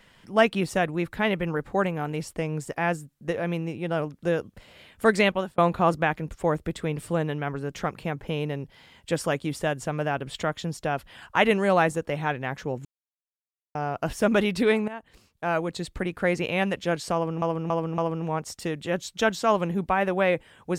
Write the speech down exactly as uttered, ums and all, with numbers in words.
Like you said, we've kind of been reporting on these things as, the, I mean, the, you know, the, for example, the phone calls back and forth between Flynn and members of the Trump campaign, and just like you said, some of that obstruction stuff. I didn't realize that they had an actual uh, of somebody doing that, uh, which is pretty crazy, and that Judge Sullivan, Sullivan, Sullivan, Sullivan wants to Judge Judge Sullivan, who, by the way, was